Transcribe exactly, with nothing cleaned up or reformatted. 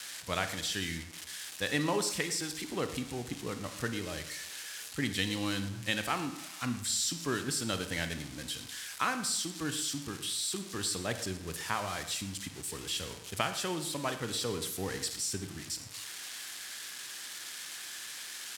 But I can assure you that in most cases, people are people. People are pretty like, pretty genuine. And if I'm, I'm super, this is another thing I didn't even mention. I'm super, super, super selective with how I choose people for the show. If I chose somebody for the show, it's for a specific reason.